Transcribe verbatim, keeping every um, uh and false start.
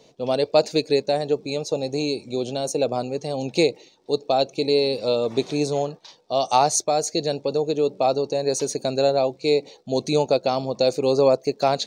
जो हमारे पथ विक्रेता हैं जो पीएम स्वनिधि योजना से लाभान्वित हैं उनके उत्पाद के लिए बिक्री जोन, आसपास के जनपदों के जो उत्पाद होते हैं जैसे सिकंदरा राव के मोतियों का काम होता है, फिरोज़ाबाद के कांच